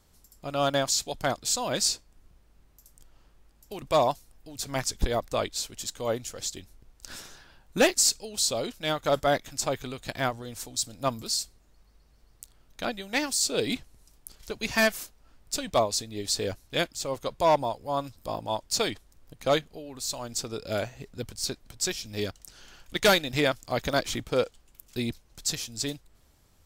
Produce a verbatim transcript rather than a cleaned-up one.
and I now swap out the size, or the bar automatically updates, which is quite interesting. Let's also now go back and take a look at our reinforcement numbers. Okay, and you'll now see that we have two bars in use here. Yeah, so I've got bar mark one, bar mark two. Okay, all assigned to the uh, the petition here. And again, in here, I can actually put the petitions in.